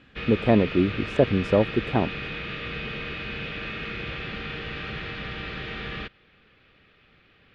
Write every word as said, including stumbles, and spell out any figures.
Mechanically, he set himself to count.